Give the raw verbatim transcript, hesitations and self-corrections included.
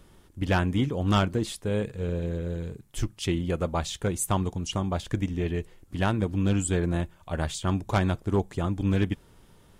bilen değil. Onlar da işte e, Türkçeyi ya da başka İstanbul'da konuşulan başka dilleri bilen ve bunlar üzerine araştıran, bu kaynakları okuyan, bunları bir